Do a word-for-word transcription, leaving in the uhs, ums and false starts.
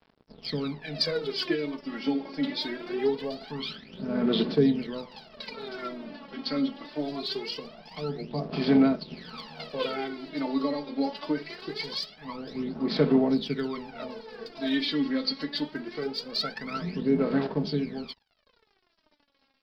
So in, in terms of scale of the result, I think it's a, a huge one for us um, as a team as well. Um, in terms of performance, there were some horrible patches in there, but um, you know, we got out the blocks quick, which is, you know, what we, we said we wanted to do, and, and the issues we had to fix up in defence in the second half, we did. I think we conceded once.